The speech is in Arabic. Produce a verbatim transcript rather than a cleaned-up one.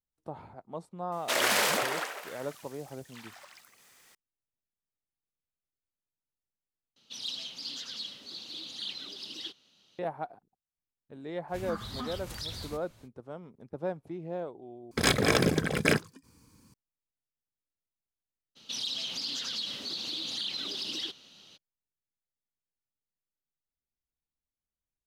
افتح مصنع آه، ادوات علاج طبيعي وحاجات من دي. هي ح- اللي هي حاجة في مجالك وفي نفس الوقت انت فاهم انت فاهم فيها و